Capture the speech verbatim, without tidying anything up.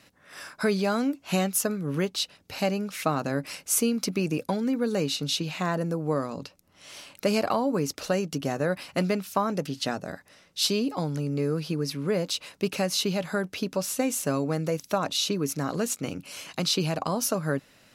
Her young, handsome, rich, petting father seemed to be the only relation she had in the world. They had always played together and been fond of each other. She only knew he was rich because she had heard people say so when they thought she was not listening, and she had also heard